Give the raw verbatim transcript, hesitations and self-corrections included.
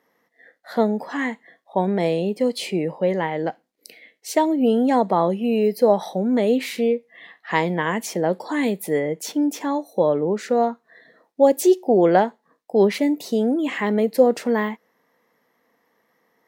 很快，红梅就娶回来了。湘云要宝玉做红梅师，还拿起了筷子轻敲火炉说：“我击鼓了，鼓声停，你还没做出来。”